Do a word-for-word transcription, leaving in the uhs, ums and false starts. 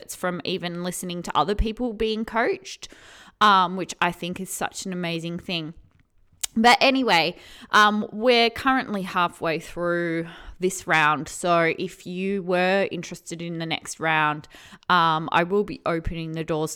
from even listening to other people being coached, um, which I think is such an amazing thing. But anyway, um, we're currently halfway through this round. So if you were interested in the next round, um, I will be opening the doors